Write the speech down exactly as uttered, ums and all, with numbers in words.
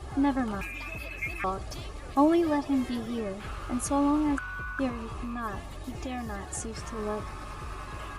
Never mind. Only let him be here, and so long as here he cannot, he dare not cease to love.